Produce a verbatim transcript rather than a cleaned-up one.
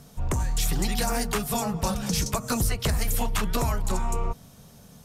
J'finis carré devant le bas. J'suis pas comme ces carrés, ils font tout dans le dos.